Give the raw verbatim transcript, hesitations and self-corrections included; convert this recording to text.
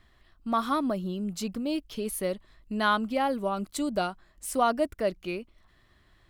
ਮਹਾਮਹਿਮ ਜਿਗਮੇ ਖੇਸਰ ਨਾਮਗਯਾਲ ਵਾਂਗਚੁਕ ਦਾ ਸਵਾਗਤ ਕਰਕੇ